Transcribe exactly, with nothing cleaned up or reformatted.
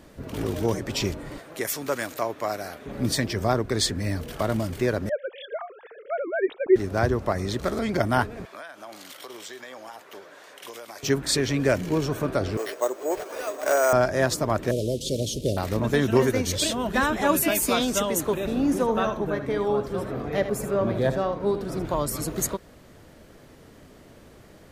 Eu vou repetir, que é fundamental para incentivar o crescimento, para manter a estabilidade ao país e para não enganar, não, é? Não produzir nenhum ato governativo que seja enganoso ou fantasioso para o povo. Uh, esta matéria logo será superada, eu não tenho dúvida disso. É o suficiente o PiscoFins ou vai ter outros, é possivelmente já outros impostos? O Pisco...